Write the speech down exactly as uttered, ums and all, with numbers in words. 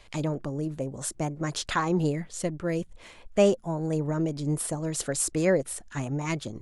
"I don't believe they will spend much time here," said Braith. "They only rummage in cellars for spirits, I imagine."